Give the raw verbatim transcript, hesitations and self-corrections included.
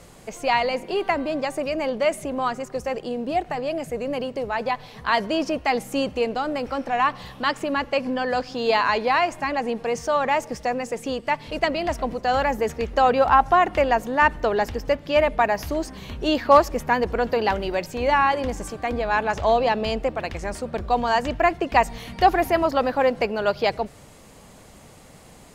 Especiales y también ya se viene el décimo, así es que usted invierta bien ese dinerito y vaya a Digital City, en donde encontrará máxima tecnología. Allá están las impresoras que usted necesita y también las computadoras de escritorio, aparte las laptops, las que usted quiere para sus hijos que están de pronto en la universidad y necesitan llevarlas obviamente para que sean súper cómodas y prácticas. Te ofrecemos lo mejor en tecnología.